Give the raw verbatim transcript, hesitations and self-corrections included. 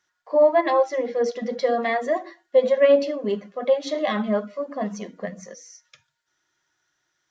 Cowan also refers to the term as a pejorative with potentially unhelpful consequences.